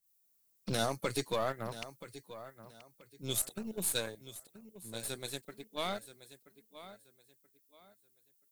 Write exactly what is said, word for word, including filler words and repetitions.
Não, particular, não. Não, particular, não. Não, particular. No stand não sei. No stand não sei. Mas, mas em particular, mas em particular, mas em particular.